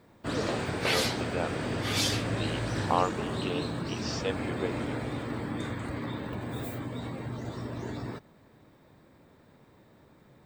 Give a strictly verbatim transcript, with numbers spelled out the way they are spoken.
Yeah. The army game is semi-ready.